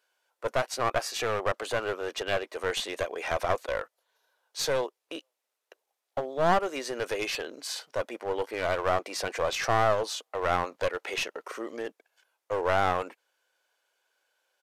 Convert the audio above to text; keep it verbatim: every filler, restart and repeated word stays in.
but that's not necessarily representative of the genetic diversity that we have out there. So a lot of these innovations that people are looking at around decentralized trials, around better patient recruitment, around